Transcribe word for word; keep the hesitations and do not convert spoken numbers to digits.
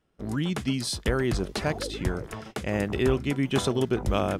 read these areas of text here, and it'll give you just a little bit uh,